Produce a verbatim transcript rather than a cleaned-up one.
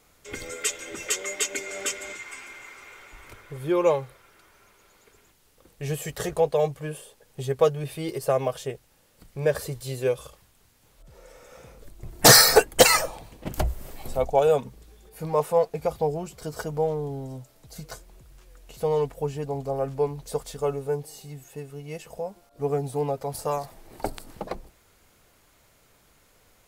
Violent. Je suis très content en plus. J'ai pas de wifi et ça a marché. Merci Deezer. C'est aquarium. Fume à fond et carton rouge, très très bon titre qui sont dans le projet, donc dans l'album qui sortira le vingt-six février je crois. Lorenzo, on attend ça.